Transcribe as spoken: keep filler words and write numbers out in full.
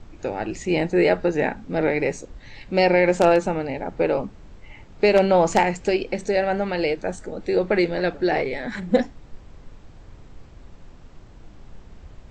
Al siguiente día pues ya me regreso. Me he regresado de esa manera, pero, pero no, o sea, estoy, estoy armando maletas, como te digo, para irme a la playa.